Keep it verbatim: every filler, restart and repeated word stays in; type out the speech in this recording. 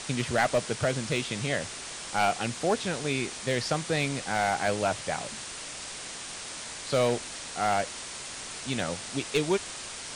can just wrap up the presentation here. Uh, unfortunately, there's something uh, I left out. So, uh, you know, we, it would